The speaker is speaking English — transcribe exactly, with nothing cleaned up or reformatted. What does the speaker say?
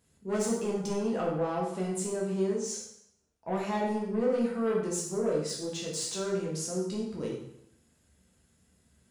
Was it indeed a wild fancy of his, or had he really heard this voice which had stirred him so deeply?